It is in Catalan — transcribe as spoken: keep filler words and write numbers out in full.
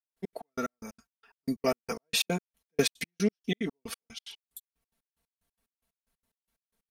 quadrada, amb planta baixa, tres pisos i golfes.